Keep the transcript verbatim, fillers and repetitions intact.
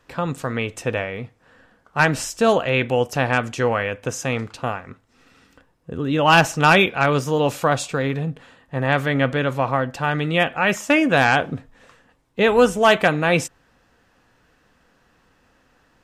come from me today, I'm still able to have joy at the same time. Last night, I was a little frustrated and having a bit of a hard time, and yet I say that it was like a nice